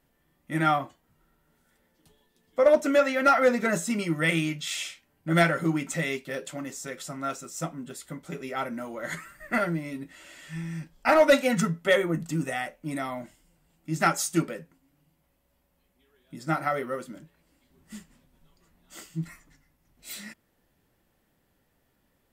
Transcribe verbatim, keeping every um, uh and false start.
You know? But ultimately, you're not really going to see me rage no matter who we take at twenty-six unless it's something just completely out of nowhere. I mean, I don't think Andrew Berry would do that, you know. He's not stupid. He's not Howie Roseman.